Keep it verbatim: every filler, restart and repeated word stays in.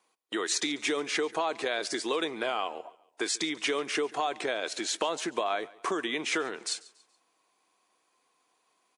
Your Steve Jones Show podcast is loading now. The Steve Jones Show podcast is sponsored by Purdy Insurance.